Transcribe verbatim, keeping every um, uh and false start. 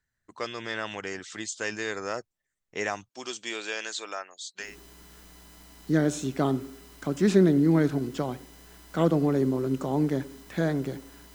Cuando me enamoré del freestyle de verdad, eran puros videos de venezolanos, de 有嘅時間，求主聖靈與我哋同在，教導我哋無論講嘅、聽嘅